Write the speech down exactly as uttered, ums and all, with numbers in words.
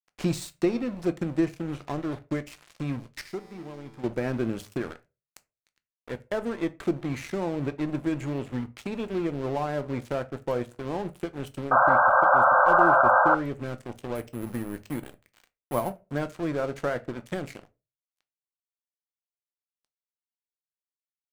He stated the conditions under which he should be willing to abandon his theory. If ever it could be shown that individuals repeatedly and reliably sacrifice their own fitness to increase the fitness of others, the theory of natural selection would be refuted. Well, naturally that attracted attention.